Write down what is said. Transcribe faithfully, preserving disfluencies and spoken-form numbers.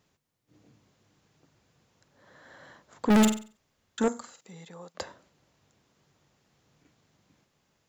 включи шаг вперед